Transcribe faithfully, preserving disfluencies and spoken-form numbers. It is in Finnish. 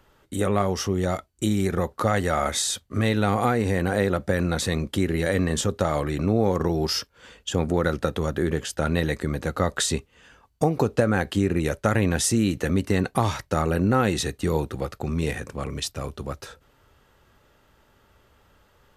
ja lausuja Iiro Kajas. Meillä on aiheena Eila Pennasen kirja Ennen sotaa oli nuoruus. Se on vuodelta tuhatyhdeksänsataaneljäkymmentäkaksi. Onko tämä kirja tarina siitä, miten ahtaalle naiset joutuvat, kun miehet valmistautuvat?